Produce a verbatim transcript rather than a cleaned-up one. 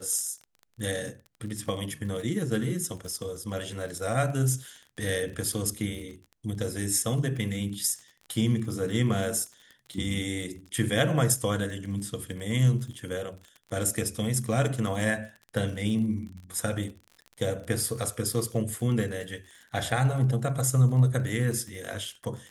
é, principalmente minorias ali, são pessoas marginalizadas, é, pessoas que muitas vezes são dependentes químicos ali, mas que tiveram uma história ali de muito sofrimento, tiveram várias questões. Claro que não é também, sabe, que a pessoa- as pessoas confundem, né, de achar, "Ah, não, então tá passando a mão na cabeça, e acho, pô,